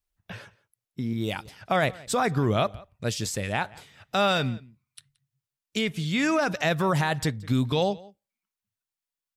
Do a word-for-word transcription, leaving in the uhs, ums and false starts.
Yeah. All right. So I grew up. Let's just say that. Um, if you have ever had to Google